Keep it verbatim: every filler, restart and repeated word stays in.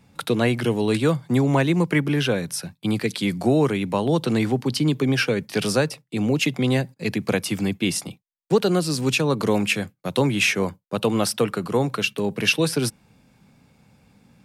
Кто наигрывал ее, неумолимо приближается, и никакие горы и болота на его пути не помешают терзать и мучить меня этой противной песней. Вот она зазвучала громче, потом еще, потом настолько громко, что пришлось раз...